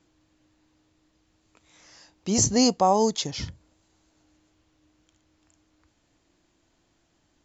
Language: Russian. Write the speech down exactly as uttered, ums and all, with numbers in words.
пизды получишь